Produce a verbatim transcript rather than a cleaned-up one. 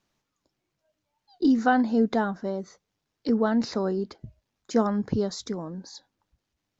Ifan Huw Dafydd, Iwan Llwyd, John Pius Jones.